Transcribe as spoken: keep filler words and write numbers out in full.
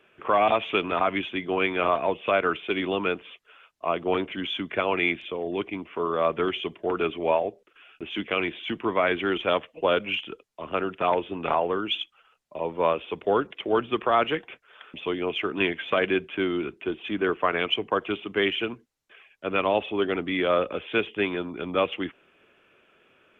across, and obviously going uh, outside our city limits, uh, going through Sioux County. So looking for uh, their support as well. The Sioux County supervisors have pledged one hundred thousand dollars of uh, support towards the project. So, you know, certainly excited to to see their financial participation. And then also they're going to be uh, assisting, and, and thus we